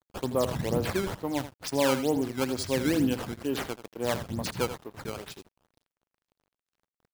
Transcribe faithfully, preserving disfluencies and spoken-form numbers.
государству российскому, слава Богу, с благословения Святейшего Патриарха Московского Патриаршества.